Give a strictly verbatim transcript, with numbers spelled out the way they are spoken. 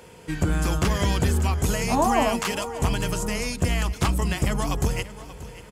The world is my playground. Get up, I'ma never stay down. I'm from the era of putting